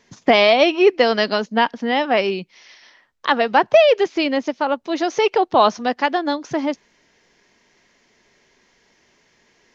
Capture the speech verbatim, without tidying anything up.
segue, teu negócio, na- né? Vai, ah, vai batendo assim, né? Você fala, puxa, eu sei que eu posso, mas cada não que você